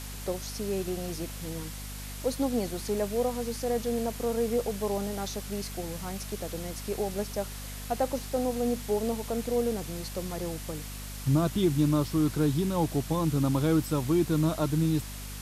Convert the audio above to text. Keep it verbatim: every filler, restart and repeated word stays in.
вздовж цієї лінії зіткнення. Основні зусилля ворога зосереджені на прориві оборони наших військ у Луганській та Донецькій областях, а також встановленні повного контролю над містом Маріуполь. На півдні нашої країни окупанти намагаються вийти на адміністрацію